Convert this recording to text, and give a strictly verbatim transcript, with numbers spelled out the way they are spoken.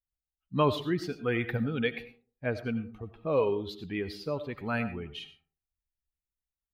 Most recently, Camunic has been proposed to be a Celtic language.